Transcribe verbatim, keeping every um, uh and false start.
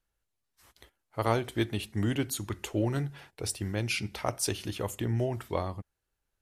Harald wird nicht müde zu betonen, dass die Menschen tatsächlich auf dem Mond waren.